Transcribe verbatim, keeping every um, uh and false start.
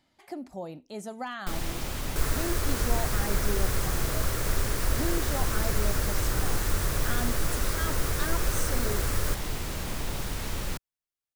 Second point is around who is your ideal client? Who's your ideal customer? And to have absolute